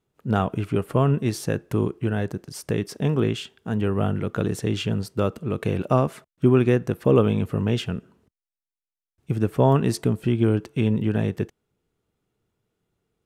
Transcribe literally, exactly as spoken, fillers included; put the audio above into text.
Now, if your phone is set to United States English and you run localizations.locale off, you will get the following information. If the phone is configured in United